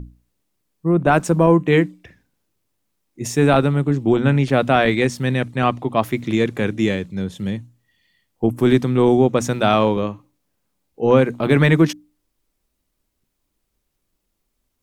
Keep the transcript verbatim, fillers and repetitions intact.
Bro that's about it. इससे ज़्यादा मैं कुछ बोलना नहीं चाहता। आई गेस मैंने अपने आप को काफ़ी क्लियर कर दिया है इतने उसमें। होपफुली तुम लोगों को पसंद आया होगा, और अगर मैंने कुछ